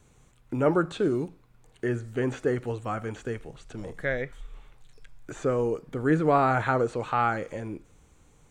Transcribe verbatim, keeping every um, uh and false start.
Number two is Vince Staples by Vince Staples to me. Okay. So the reason why I have it so high, and